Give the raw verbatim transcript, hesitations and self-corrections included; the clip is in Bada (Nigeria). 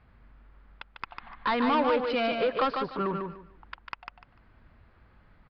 Ai mau wece eko suklu.